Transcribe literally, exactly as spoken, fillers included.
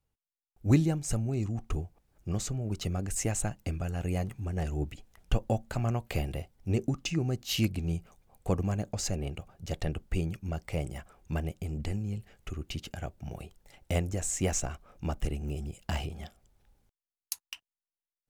William Samoei Ruto nosomo weche mag siasa e mbalariany ma Nairobi. To ok kamano kende, ne otiyo machiegni kod mane osenindo jatend piny ma Kenya mane en Daniel Toroitich Arap Moi. En ja siasa ma thiring'inyi ahinya.